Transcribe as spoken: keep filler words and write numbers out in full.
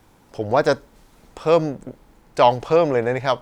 ผมว่าจะเพิ่มจองเพิ่มเลยนะครับ